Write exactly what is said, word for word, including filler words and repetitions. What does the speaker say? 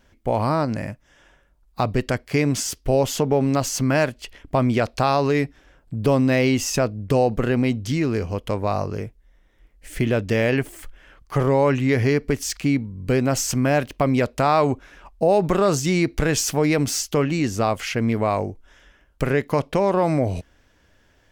погане, аби таким способом на смерть пам'ятали, до неїся добрими діли готовали. Філадельф, кроль єгипетський, би на смерть пам'ятав, образ її при своєм столі завше мівав, при которому